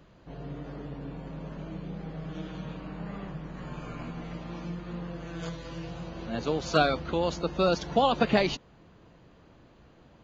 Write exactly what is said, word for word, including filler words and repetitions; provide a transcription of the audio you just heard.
There's also, of course, the first qualification.